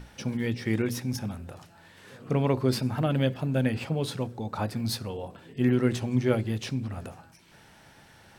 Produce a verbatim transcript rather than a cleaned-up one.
종류의 죄를 생산한다. 그러므로 그것은 하나님의 판단에 혐오스럽고 가증스러워 인류를 정죄하기에 충분하다.